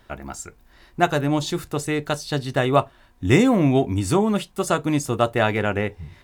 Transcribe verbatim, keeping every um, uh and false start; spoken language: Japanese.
られます。中でも主婦と生活者時代はレオンを未曾有のヒット作に育て上げられ、